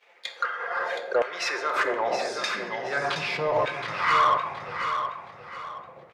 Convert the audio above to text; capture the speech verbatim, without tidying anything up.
Parmi ces influences, il y a Kishore.